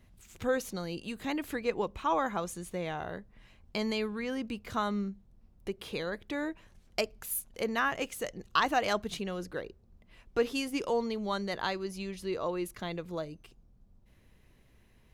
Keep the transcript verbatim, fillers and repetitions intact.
personally, you kind of forget what powerhouses they are, and they really become the character. Ex- and not except, I thought Al Pacino was great, but he's the only one that I was usually always kind of like,